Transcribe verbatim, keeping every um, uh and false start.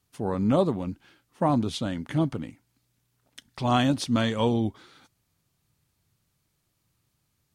for another one from the same company. Clients may owe